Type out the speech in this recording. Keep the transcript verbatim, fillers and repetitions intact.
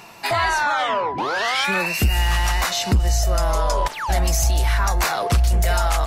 She moving fast, she moving slow. Let me see how low it can go.